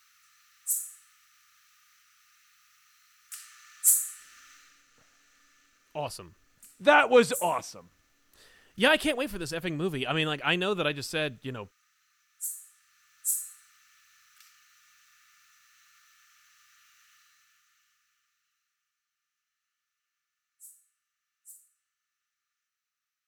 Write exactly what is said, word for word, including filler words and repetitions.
Awesome. That was awesome. Yeah, I can't wait for this effing movie. I mean, like, I know that I just said, you know,